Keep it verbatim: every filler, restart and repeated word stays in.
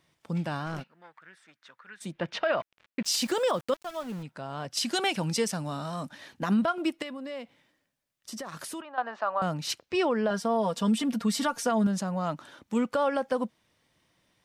본다. 뭐 그럴 수 있죠. 그럴 수 있다 쳐요. 지금이 어떤 상황입니까? 지금의 경제 상황. 난방비 때문에 진짜 악소리 나는 상황. 식비 올라서 점심도 도시락 싸오는 상황. 물가 올랐다고